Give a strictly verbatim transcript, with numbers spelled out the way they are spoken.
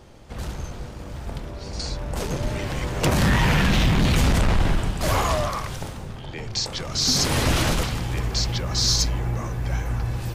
Let's just see. Let's just see about that.